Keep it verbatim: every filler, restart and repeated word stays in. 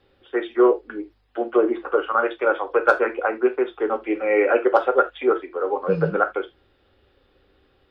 No sé si yo, mi punto de vista personal es que las ofertas hay, hay veces que no tiene, hay que pasarlas sí o sí, pero bueno, uh-huh. depende de las personas.